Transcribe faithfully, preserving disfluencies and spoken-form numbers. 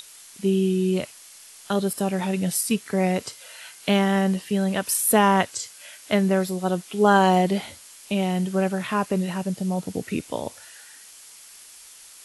the eldest daughter having a secret and feeling upset, and there was a lot of blood, and whatever happened, it happened to multiple people.